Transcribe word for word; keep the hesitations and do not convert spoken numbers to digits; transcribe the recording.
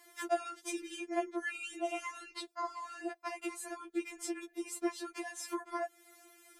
Above T V, then breathe and on. I guess that would be considered the special guest for my